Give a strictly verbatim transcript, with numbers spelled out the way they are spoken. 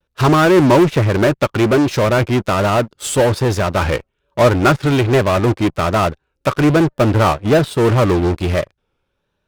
ہمارے مئو شہر میں تقریباً شعراء کی تعداد سو سے زیادہ ہے اور نثر لکھنے والوں کی تعداد تقریباً پندرہ یا سولہ لوگوں کی ہے۔